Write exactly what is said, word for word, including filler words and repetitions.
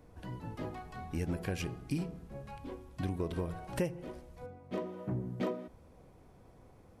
Jedna kaže i, druga odgovara te.